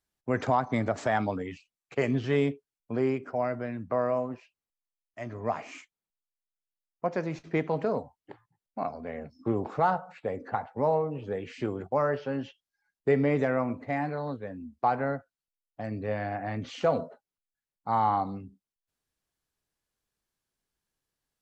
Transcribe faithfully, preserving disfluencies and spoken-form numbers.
we're talking the families, Kinsey, Lee, Corbin, Burroughs, and Rush. What did these people do? Well, they grew crops, they cut roads, they shoed horses, they made their own candles and butter and, uh, and soap. Um,